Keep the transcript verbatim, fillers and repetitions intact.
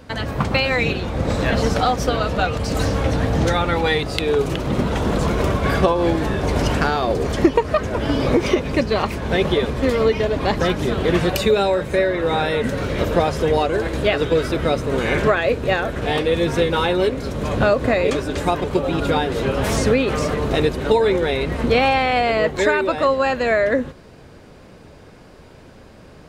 On a ferry, yes. Which is also a boat. We're on our way to Koh Tao. Good job. Thank you. You're really good at that. Thank you. It is a two-hour ferry ride across the water, yep. as opposed to across the land. Right, yeah. And it is an island. Okay. It is a tropical beach island. Sweet. And it's pouring rain. Yeah, tropical wet. weather.